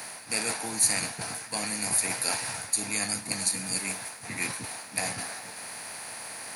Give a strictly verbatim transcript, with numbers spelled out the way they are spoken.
Bebe Cool sang, born in Africa, Juliana Kanyomozi did, died.